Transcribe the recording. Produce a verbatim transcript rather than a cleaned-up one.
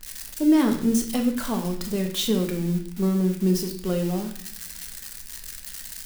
"The mountains ever call to their children," murmured Missus Blaylock.